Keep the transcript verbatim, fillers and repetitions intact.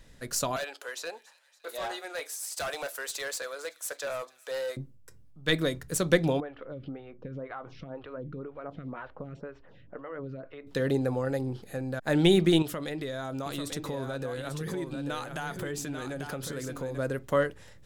like saw it in person before yeah. even like starting my first year. So it was like such a big, big like it's a big moment of me because like I was trying to like go to one of my math classes. I remember it was at eight thirty in the morning, and uh, and me being from India, I'm not used to cold weather. I'm really not that person when it comes to like the cold weather part.